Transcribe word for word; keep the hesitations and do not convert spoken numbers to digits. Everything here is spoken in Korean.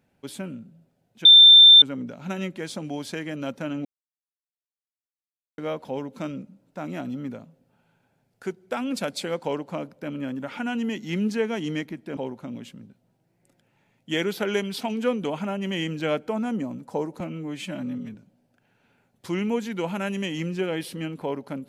것은 죄송합니다. 하나님께서 모세에게 나타나는 것가 거룩한 땅이 아닙니다. 그 땅 자체가 거룩하기 때문이 아니라 하나님의 임재가 임했기 때문에 거룩한 것입니다. 예루살렘 성전도 하나님의 임재가 떠나면 거룩한 것이 아닙니다. 불모지도 하나님의 임재가 있으면 거룩한